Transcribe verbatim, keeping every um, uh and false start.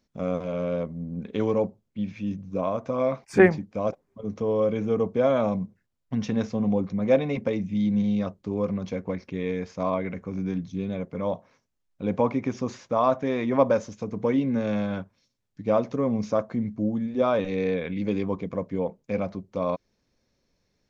ehm, europeizzata, Sì, pubblicità molto resa europea, non ce ne sono molti. Magari nei paesini attorno c'è qualche sagra e cose del genere, però le poche che sono state, io vabbè sono stato poi in, eh, più che altro un sacco in Puglia e lì vedevo che proprio era tutta